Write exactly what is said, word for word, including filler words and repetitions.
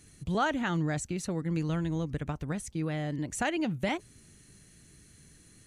Bloodhound Rescue. So we're going to be learning a little bit about the rescue and an exciting event